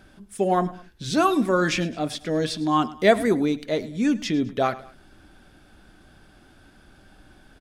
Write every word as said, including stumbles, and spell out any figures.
form Zoom version of Story Salon every week at youtube dot com.